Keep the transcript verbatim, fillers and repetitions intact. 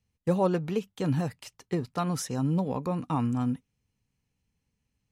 Jag håller blicken högt utan att se någon annan